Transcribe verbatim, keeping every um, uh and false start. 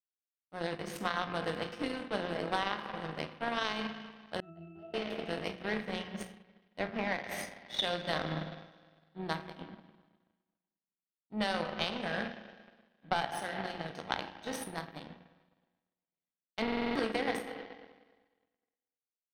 Whether they smile, whether they coo, whether they laugh, whether they cry, whether they wave, whether they threw things, their parents showed them nothing. No anger, but certainly no delight, just nothing. And really there is